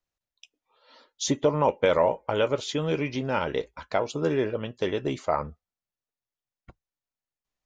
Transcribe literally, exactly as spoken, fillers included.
Si tornò però alla versione originale a causa delle lamentele dei fan.